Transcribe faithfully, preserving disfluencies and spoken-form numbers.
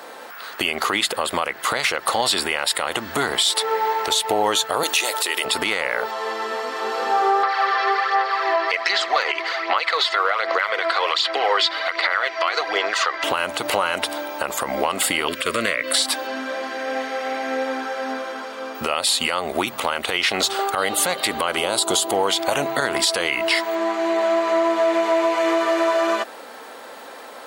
The increased osmotic pressure causes the asci to burst. The spores are ejected into the air. In this way, Mycosphaerella graminicola spores are carried by the wind from plant to plant and from one field to the next. Thus, young wheat plantations are infected by the ascospores at an early stage.